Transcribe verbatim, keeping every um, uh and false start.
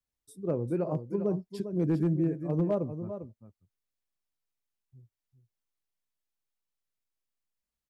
Ama böyle aklından çıkmıyor dediğin bir anı var mı? Var mı?